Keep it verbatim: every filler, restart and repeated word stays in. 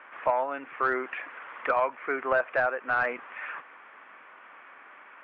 fallen fruit, dog food left out at night,